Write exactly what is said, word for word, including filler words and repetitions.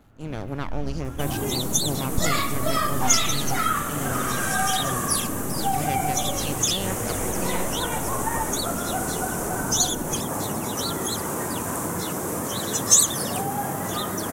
you know, when I only have vegetables on my plate and regular cheese and um, I had mac and cheese and stuff in there.